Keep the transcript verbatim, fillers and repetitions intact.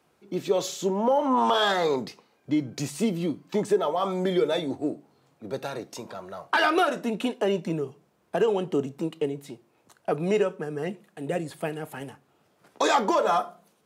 If your small mind, they deceive you, think say na one million now you hold, you better rethink them now. I am not rethinking anything, no. I don't want to rethink anything. I've made up my mind, and that is final, final. Oh, yeah, go now.